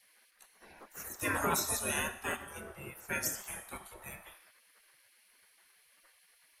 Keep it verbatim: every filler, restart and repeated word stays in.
fifteen houses were entered in the first Kentucky Derby.